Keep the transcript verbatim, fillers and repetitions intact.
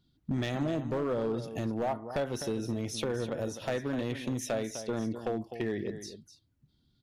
Mammal burrows and rock crevices may serve as hibernation sites during cold periods.